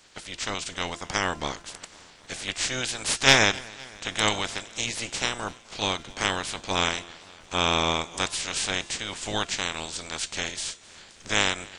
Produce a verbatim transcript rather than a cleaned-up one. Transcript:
if you chose to go with a power box. If you choose instead to go with an easy camera plug power supply, uh, let's just say two four channels in this case, then